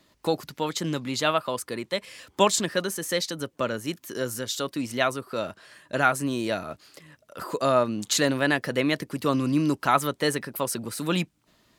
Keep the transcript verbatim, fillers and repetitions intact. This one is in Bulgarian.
колкото повече наближаваха Оскарите, почнаха да се сещат за Паразит, защото излязоха разни а, а, членове на Академията, които анонимно казват те за какво са гласували.